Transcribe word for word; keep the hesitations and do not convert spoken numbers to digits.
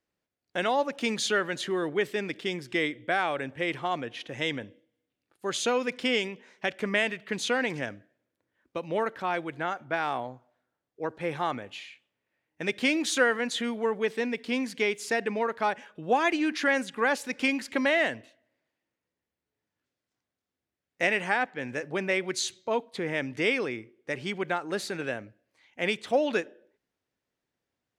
And all the king's servants who were within the king's gate bowed and paid homage to Haman, for so the king had commanded concerning him. But Mordecai would not bow or pay homage. And the king's servants who were within the king's gate said to Mordecai, "Why do you transgress the king's command?" And it happened that when they would spoke to him daily, that he would not listen to them. And he told it